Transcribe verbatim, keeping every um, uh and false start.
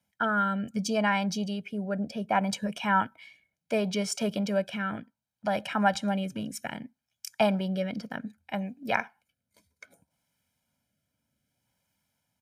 um, the D N I and G D P wouldn't take that into account. They'd just take into account like how much money is being spent and being given to them. And yeah.